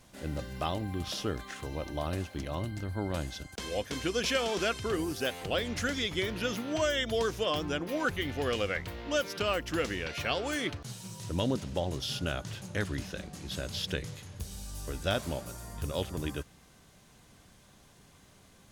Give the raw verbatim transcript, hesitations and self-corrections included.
in the boundless search for what lies beyond the horizon. Welcome to the show that proves that playing trivia games is way more fun than working for a living. Let's talk trivia, shall we? The moment the ball is snapped, everything is at stake. For that moment can ultimately define